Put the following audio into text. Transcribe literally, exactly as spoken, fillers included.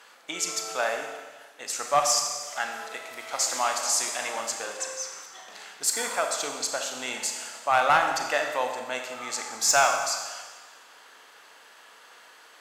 Easy to play, it's robust and it can be customised to suit anyone's abilities. The Skoog helps children with special needs by allowing them to get involved in making music themselves.